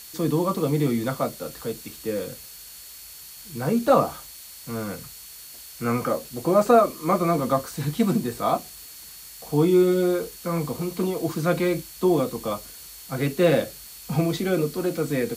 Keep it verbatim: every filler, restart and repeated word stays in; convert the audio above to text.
そういう動画とか見る余裕なかったって帰ってきて、泣いたわ。うん。なんか、僕はさ、まだなんか学生気分でさ、こういう、なんか本当におふざけ動画とか上げて、面白いの撮れたぜと